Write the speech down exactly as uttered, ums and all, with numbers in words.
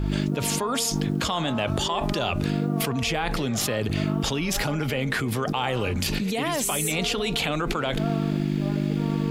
The first comment that popped up from Jacqueline said, please come to Vancouver Island. Yes. It is financially counterproductive.